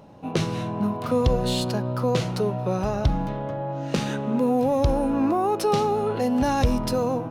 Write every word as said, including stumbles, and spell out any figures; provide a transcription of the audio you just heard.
残した言葉もう戻れないと